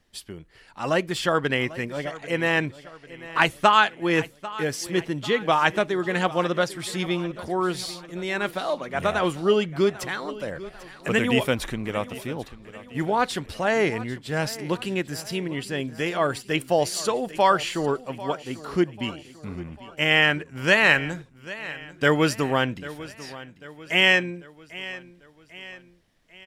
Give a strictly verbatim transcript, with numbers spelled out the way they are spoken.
spoon. I like the Charbonnet like thing. The like, Charbonnet and then thing. I thought with I thought uh, Smith and Jigba, I thought they were going to have one of the best receiving cores in the N F L. Like I yeah. thought that was really good talent there. But and then their defense couldn't get out the field. You watch them play, and you're just looking at this team, and you're saying they are they fall so far short of what they could be. Mm-hmm. And then there was the run defense. And and.